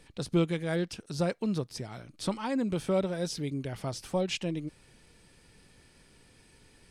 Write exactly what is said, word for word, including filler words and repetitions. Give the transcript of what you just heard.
Das Bürgergeld sei unsozial. Zum einen befördere es wegen der fast vollständigen